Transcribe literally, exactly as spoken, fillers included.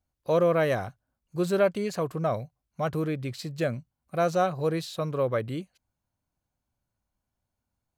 अर'राया गुजराती सावथुनाव माधुरी दीक्षितजों राजा हरीश चन्द्र बायदि